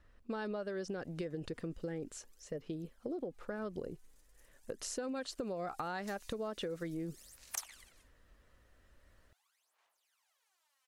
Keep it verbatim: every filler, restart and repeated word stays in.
"My mother is not given to complaints," said he, a little proudly. "But so much the more I have to watch over you."